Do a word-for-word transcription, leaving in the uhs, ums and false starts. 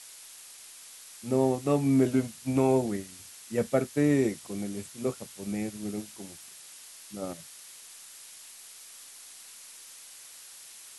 No, no, me lo, no, güey. Y aparte con el estilo japonés, güey, como que, no.